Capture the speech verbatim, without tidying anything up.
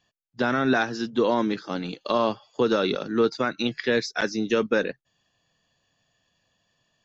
در آن لحظه دعا می‌خوانی: آه خدایا، لطفاً این خرس از اینجا بره.